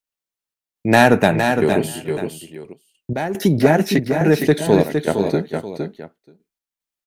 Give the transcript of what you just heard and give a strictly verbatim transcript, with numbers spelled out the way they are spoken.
Nereden, nereden biliyoruz? biliyoruz? Belki gerçekten, gerçekten refleks olarak, refleks olarak yaptı. yaptı.